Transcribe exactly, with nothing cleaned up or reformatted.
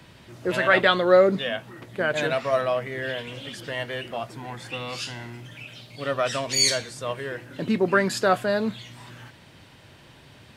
It was and like right I, down the road? Yeah. Gotcha. And I brought it all here and expanded, bought some more stuff, and whatever I don't need, I just sell here. And people bring stuff in?